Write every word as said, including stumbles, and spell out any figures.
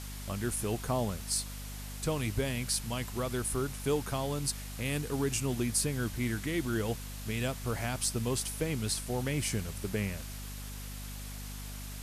under Phil Collins. Tony Banks, Mike Rutherford, Phil Collins, and original lead singer Peter Gabriel made up perhaps the most famous formation of the band.